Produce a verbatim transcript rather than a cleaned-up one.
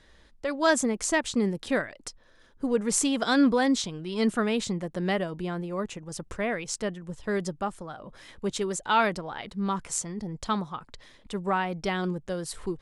There was an exception in the curate, who would receive unblenching the information that the meadow beyond the orchard was a prairie studded with herds of buffalo, which it was our delight, moccasined and tomahawked, to ride down with those who